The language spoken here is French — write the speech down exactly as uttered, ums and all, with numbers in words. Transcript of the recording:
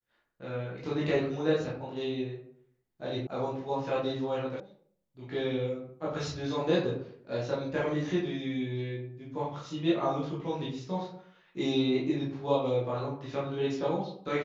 Euh, étant donné qu'avec mon dad, ça prendrait, allez, avant de pouvoir faire des voyages intéressants. Donc, euh, après ces deux ans d'aide, euh, ça me permettrait de, de pouvoir participer à un autre plan d'existence et, et de pouvoir, euh, par exemple, de faire de nouvelles expériences.